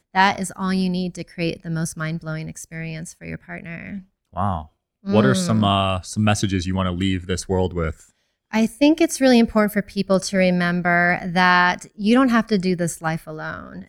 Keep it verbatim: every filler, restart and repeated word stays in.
that is all you need to create the most mind-blowing experience for your partner. Wow. Mm. What are some uh, some messages you want to leave this world with? I think it's really important for people to remember that you don't have to do this life alone.